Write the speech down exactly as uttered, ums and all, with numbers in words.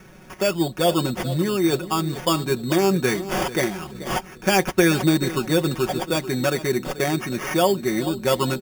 Federal government's myriad unfunded mandate scams. Taxpayers may be forgiven for suspecting Medicaid expansion a shell game or government